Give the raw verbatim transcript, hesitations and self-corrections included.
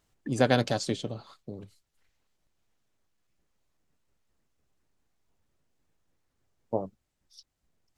居酒屋のキャッチと一緒だ。うん。うん